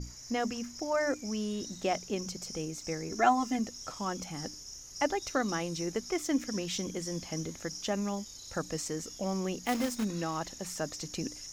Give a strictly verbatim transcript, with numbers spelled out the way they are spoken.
Now, before we get into today's very relevant content, I'd like to remind you that this information is intended for general purposes only and is not a substitute